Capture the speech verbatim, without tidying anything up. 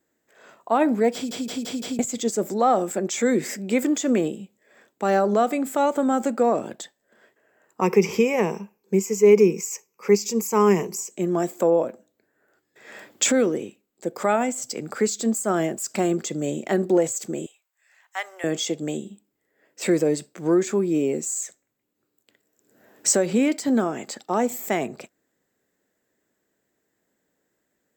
I recognize messages of love and truth given to me by our loving Father, Mother God. I could hear Missus Eddy's Christian Science in my thought. Truly, the Christ in Christian Science came to me and blessed me and nurtured me through those brutal years. So here tonight, I thank